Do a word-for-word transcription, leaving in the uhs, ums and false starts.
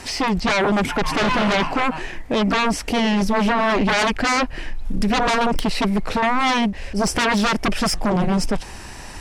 się działo, na przykład w tamtym roku gąski złożyły jajka, dwie maleńkie się wykluły i zostały żarte przez kunie, więc to